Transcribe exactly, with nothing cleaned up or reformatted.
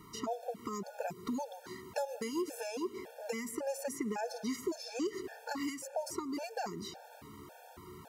deixar o culpado para tudo também vem dessa necessidade de fugir à responsabilidade.